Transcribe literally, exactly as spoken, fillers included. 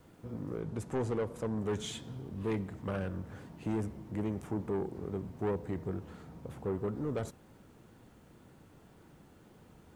disposal of some rich, big man, he is giving food to the poor people of Kozhikode. No, that's